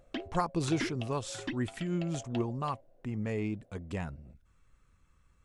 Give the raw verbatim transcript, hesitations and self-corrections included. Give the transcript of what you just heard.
Proposition thus refused will not be made again.